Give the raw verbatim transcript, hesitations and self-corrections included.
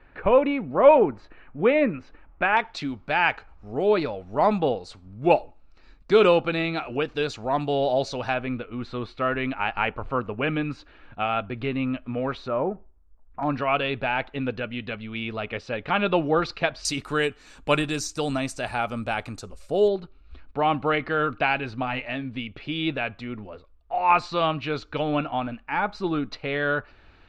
Cody Rhodes wins back-to-back Royal Rumbles. Whoa. Good opening with this Rumble, also having the Usos starting. I, I prefer the women's uh, beginning more so. Andrade back in the W W E, like I said, kind of the worst kept secret, but it is still nice to have him back into the fold. Braun Breaker, that is my M V P. That dude was awesome, just going on an absolute tear.